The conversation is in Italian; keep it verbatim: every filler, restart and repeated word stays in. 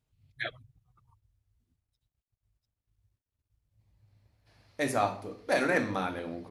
Esatto. Beh, non è male comunque.